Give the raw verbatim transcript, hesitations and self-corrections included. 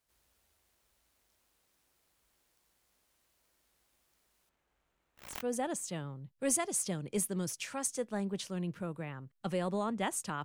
Rosetta Stone. Rosetta Stone is the most trusted language learning program, available on desktop